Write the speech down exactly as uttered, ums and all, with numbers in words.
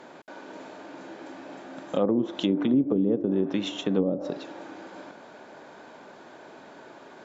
русские клипы лето две тысячи двадцать